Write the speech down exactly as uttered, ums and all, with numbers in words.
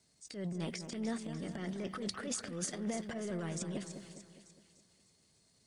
stood next to nothing about liquid crystals and their polarizing effect.